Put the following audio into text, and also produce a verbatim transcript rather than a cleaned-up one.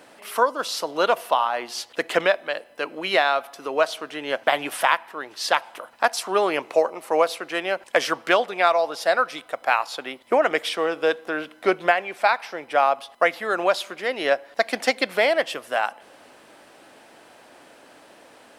further solidifies the commitment that we have to the West Virginia manufacturing sector. That's really important for West Virginia. As you're building out all this energy capacity, you want to make sure that there's good manufacturing jobs right here in West Virginia that can take advantage of that.